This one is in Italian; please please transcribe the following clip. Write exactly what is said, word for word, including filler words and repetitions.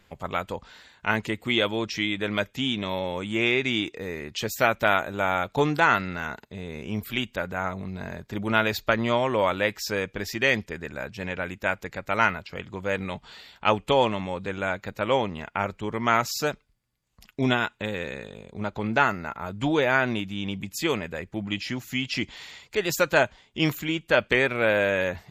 ho parlato anche qui a Voci del Mattino ieri, eh, c'è stata la condanna eh, inflitta da un eh, tribunale spagnolo all'ex presidente della Generalitat catalana, cioè il governo autonomo della Catalogna, Artur Mas. Una, eh, una condanna a due anni di inibizione dai pubblici uffici che gli è stata inflitta per eh,